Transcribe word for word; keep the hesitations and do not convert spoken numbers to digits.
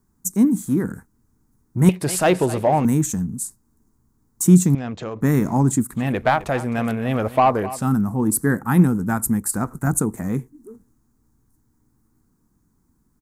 It's in here. Make disciples of all nations, teaching them to obey all that you've commanded, baptizing them in the name of the Father, the Son, and the Holy Spirit. I know that that's mixed up, but that's okay.